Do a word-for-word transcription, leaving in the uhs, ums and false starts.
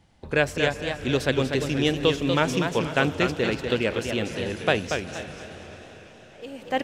y los acontecimientos más importantes de la historia reciente del país.